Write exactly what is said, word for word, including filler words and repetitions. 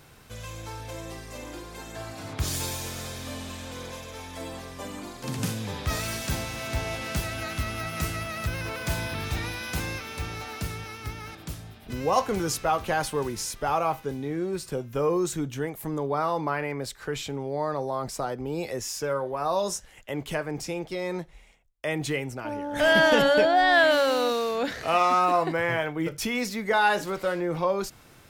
Welcome to the Spoutcast, where we spout off the news to those who drink from the well. My name is Christian Warren. Alongside me is Sarah Wells and Kevin Tinkin, and Jane's not here. Hello. Oh, man. We teased you guys with our new host.